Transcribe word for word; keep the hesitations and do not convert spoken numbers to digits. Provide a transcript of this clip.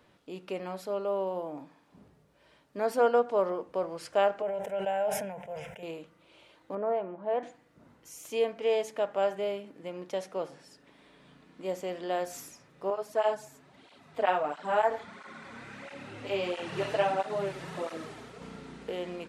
y que no solo, no solo por, por buscar por otro lado, sino porque uno de mujer siempre es capaz de, de muchas cosas, de hacer las cosas, trabajar. Eh, yo trabajo en, con, en mi